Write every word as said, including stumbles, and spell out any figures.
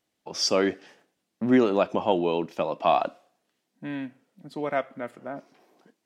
So really, like, my whole world fell apart. Mm. And so what happened after that?